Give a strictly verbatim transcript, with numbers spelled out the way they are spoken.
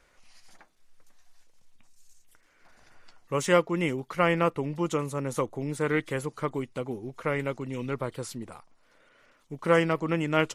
러시아군이 우크라이나 동부 전선에서 공세를 계속하고 있다고 우크라이나군이 오늘 밝혔습니다. 우크라이나군은 이날